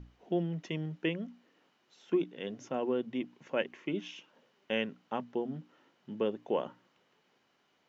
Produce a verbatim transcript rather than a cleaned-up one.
Hum Chim Peng, Sweet and Sour Deep Fried Fish and Apom Berkuah